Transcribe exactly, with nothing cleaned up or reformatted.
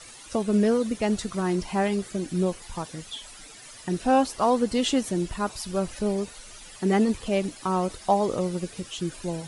So the mill began to grind herrings and milk pottage. And first all the dishes and tubs were filled, and then it came out all over the kitchen floor.